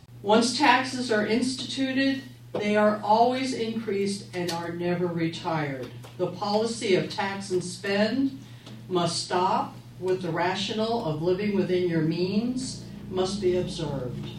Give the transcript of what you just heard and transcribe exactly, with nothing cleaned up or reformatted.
Once taxes are instituted, they are always increased and are never retired. The policy of tax and spend must stop, with the rationale of living within your means must be observed.